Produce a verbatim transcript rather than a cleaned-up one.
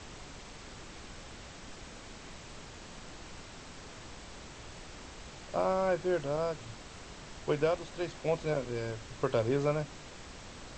Ah, é verdade. Foi dado os três pontos, né? É, pro Fortaleza, né?